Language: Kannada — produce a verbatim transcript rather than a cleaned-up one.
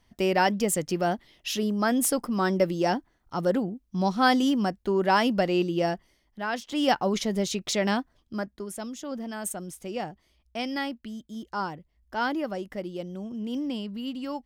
ರಾಜ್ಯ ಸಚಿವ ಶ್ರೀ ಮನ್ಸುಖ್ ಮಾಂಡವಿಯಾ ಅವರು ಮೊಹಾಲಿ ಮತ್ತು ರಾಯ್ ಬರೇಲಿಯ ರಾಷ್ಟ್ರೀಯ ಔಷಧ ಶಿಕ್ಷಣ ಮತ್ತು ಸಂಶೋಧನಾ ಸಂಸ್ಥೆಯ N I P E R ಕಾರ್ಯವೈಖರಿಯನ್ನು ನಿನ್ನೆ ವಿಡಿಯೋ